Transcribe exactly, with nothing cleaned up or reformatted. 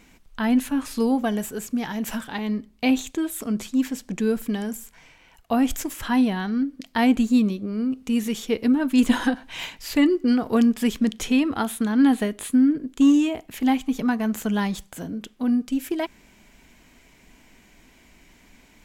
Einfach so, weil es ist mir einfach ein echtes und tiefes Bedürfnis, euch zu feiern, all diejenigen, die sich hier immer wieder finden und sich mit Themen auseinandersetzen, die vielleicht nicht immer ganz so leicht sind und die vielleicht